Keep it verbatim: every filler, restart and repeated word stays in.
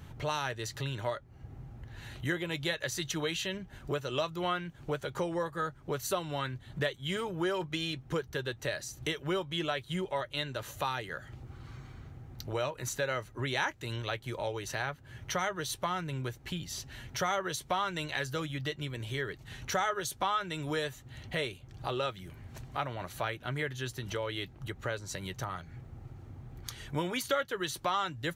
apply this clean heart. You're going to get a situation with a loved one, with a coworker, with someone that you will be put to the test. It will be like you are in the fire. Well, instead of reacting like you always have, try responding with peace. Try responding as though you didn't even hear it. Try responding with, hey, I love you. I don't want to fight. I'm here to just enjoy your, your presence and your time. When we start to respond differently,